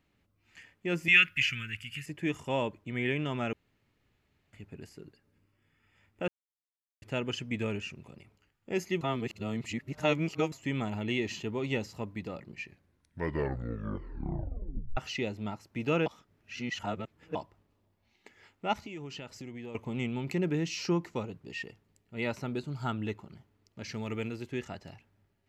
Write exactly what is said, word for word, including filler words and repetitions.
یا زیاد پیش اومده که کسی توی خواب ایمیلای نامربوطه فرستاده. پس بهتر باشه بیدارشون کنیم. اسلیپ هم بهش دائم شیفت تقویم که توی مرحله اشتباهی از خواب بیدار میشه. و در موقع بخشی از مغز بیداره شیش خبر خواب. وقتی یهو شخصی رو بیدار کنین ممکنه بهش شوک وارد بشه و یا اصلا بهتون حمله کنه و شما رو بندازه توی خطر.